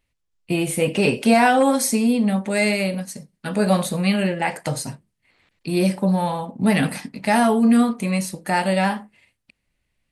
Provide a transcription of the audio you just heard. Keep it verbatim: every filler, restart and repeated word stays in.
Y dice, ¿qué, qué hago si no puede, no sé, no puede consumir lactosa? Y es como, bueno, ca- cada uno tiene su carga